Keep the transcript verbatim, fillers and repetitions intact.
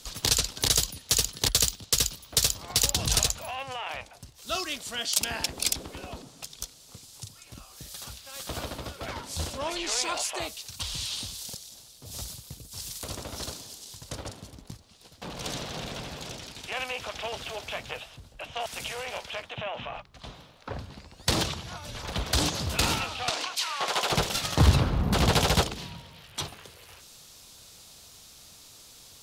Online. Loading fresh mag. Throwing shot stick. The enemy controls two objectives. Assault securing objective Alpha.